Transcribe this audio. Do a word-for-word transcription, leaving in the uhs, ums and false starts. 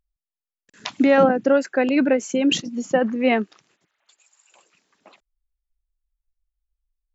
Белая трость калибра семь шестьдесят два.